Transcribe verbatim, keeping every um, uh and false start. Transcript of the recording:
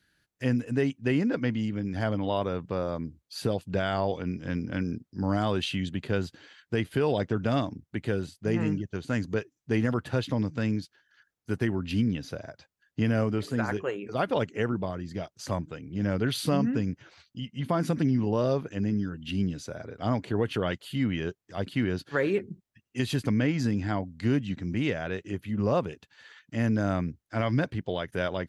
And they, they end up maybe even having a lot of um, self-doubt and, and, and morale issues because they feel like they're dumb because they mm-hmm. didn't get those things, but they never touched on the things that they were genius at. You know, those exactly. things that, 'cause I feel like everybody's got something, you know, there's something, mm-hmm. you, you find something you love and then you're a genius at it. I don't care what your I Q is, I Q is. Right. It's just amazing how good you can be at it if you love it. And, um, and I've met people like that. Like